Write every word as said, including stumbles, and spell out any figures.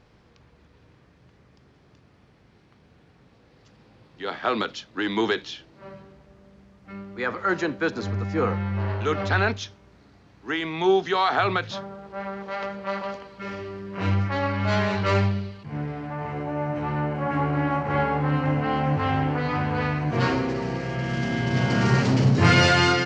Your helmet, remove it. We have urgent business with the Fuhrer. Lieutenant, remove your helmet.